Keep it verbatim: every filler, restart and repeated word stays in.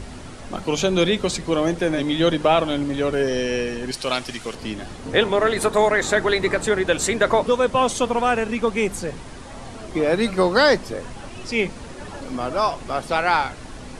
Ma conoscendo Enrico sicuramente nei migliori bar o nei migliori ristoranti di Cortina. Il moralizzatore segue le indicazioni del sindaco. Dove posso trovare Enrico Ghezze? Enrico Ghezze? Sì. Ma no, ma sarà